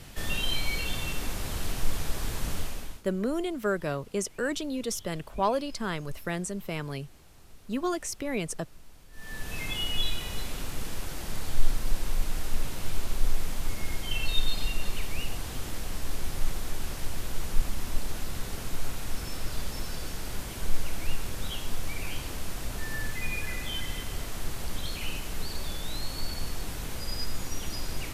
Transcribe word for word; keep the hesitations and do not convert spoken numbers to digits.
The moon in Virgo is urging you to spend quality time with friends and family. You will experience a